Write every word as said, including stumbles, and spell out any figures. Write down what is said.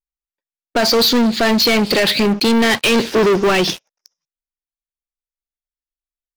Pasó su infancia entre Argentina en Uruguay.